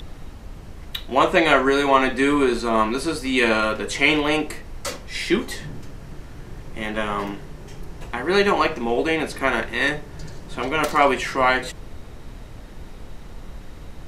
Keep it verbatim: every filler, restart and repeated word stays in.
One thing I really want to do is um, this is the uh, the chain link chute, and um, I really don't like the molding. It's kind of eh, so I'm gonna probably try to